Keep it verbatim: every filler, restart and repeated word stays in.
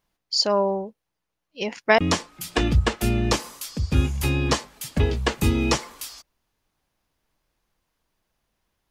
So if bread